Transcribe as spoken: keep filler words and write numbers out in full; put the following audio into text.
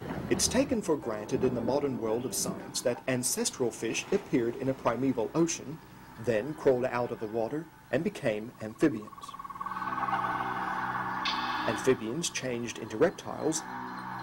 It's taken for granted in the modern world of science that ancestral fish appeared in a primeval ocean, then crawled out of the water and became amphibians. Amphibians changed into reptiles,